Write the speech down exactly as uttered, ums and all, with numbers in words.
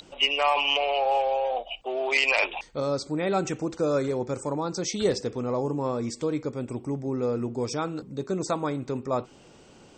Dinamo cu Inel. Spuneai la început că e o performanță și este până la urmă istorică pentru clubul lugojan. De când nu s-a mai întâmplat?